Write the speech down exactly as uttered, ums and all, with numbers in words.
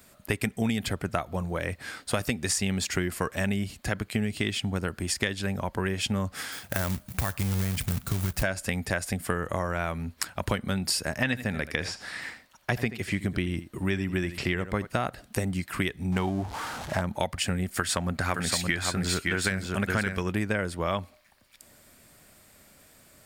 they can only interpret that one way. So I think the same is true for any type of communication, whether it be scheduling, operational, um, parking arrangement, COVID testing, testing for our um, appointments, uh, anything, anything like, like this. this. I think if you can be really, really clear about that, then you create no um, opportunity for someone to have an excuse. And there's, there's an accountability there as well.